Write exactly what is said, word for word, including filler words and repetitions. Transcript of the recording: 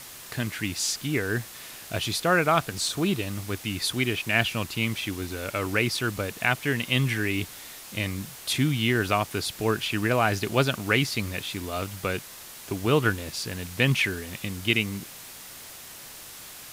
country skier. Uh, she started off in Sweden with the Swedish national team. She was a, a racer, but after an injury and two years off the sport, she realized it wasn't racing that she loved, but the wilderness and adventure and, and getting